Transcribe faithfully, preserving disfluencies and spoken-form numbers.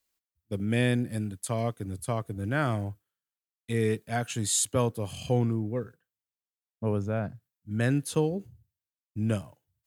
the men and the talk and the talk and the now, it actually spelt a whole new word. What was that? Mental no.